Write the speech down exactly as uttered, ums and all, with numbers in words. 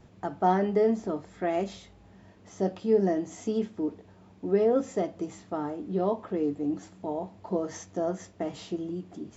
abundance of fresh, succulent seafood will satisfy your cravings for coastal specialties.